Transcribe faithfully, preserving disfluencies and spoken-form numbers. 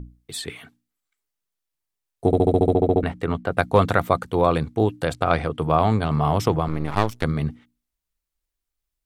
Kuunehtinut tätä kontrafaktuaalin puutteesta aiheutuvaa ongelmaa osuvammin ja hauskemmin,